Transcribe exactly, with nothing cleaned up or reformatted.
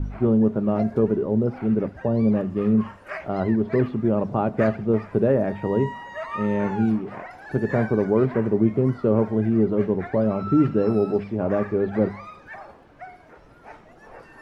dealing with a non-COVID illness. He ended up playing in that game. Uh, he was supposed to be on a podcast with us today, actually, and he took a turn for the worse over the weekend, so hopefully he is able to play on Tuesday. We'll, we'll see how that goes. But